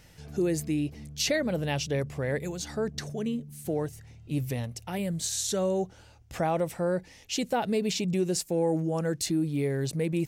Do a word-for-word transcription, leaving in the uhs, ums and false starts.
who is the chairman of the National Day of Prayer. It was her twenty-fourth event. I am so proud of her. She thought maybe she'd do this for one or two years, maybe